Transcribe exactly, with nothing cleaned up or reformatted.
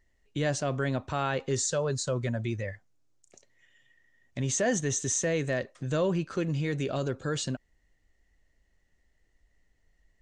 yes, I'll bring a pie, is so-and-so going to be there? And he says this to say that though he couldn't hear the other person,